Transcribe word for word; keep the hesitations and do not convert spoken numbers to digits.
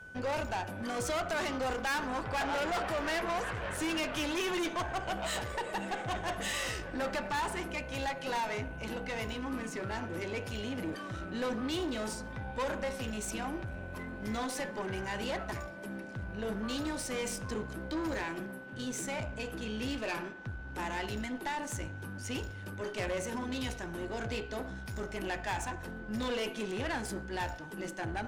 Engorda, nosotros engordamos cuando los comemos sin equilibrio. Lo que pasa es que aquí la clave es lo que venimos mencionando, es el equilibrio. Los niños, por definición, no se ponen a dieta. Los niños se estructuran y se equilibran para alimentarse, ¿sí? Porque a veces un niño está muy gordito porque en la casa no le equilibran su plato, le están dando